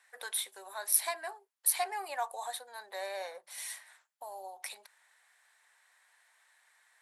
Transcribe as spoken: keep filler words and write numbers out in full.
도 지금 한 세 명? 세 명이라고 하셨는데 어 괜